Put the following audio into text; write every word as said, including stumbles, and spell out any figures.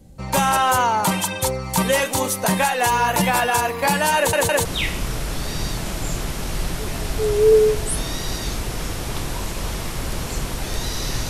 Le gusta calar, calar, calar.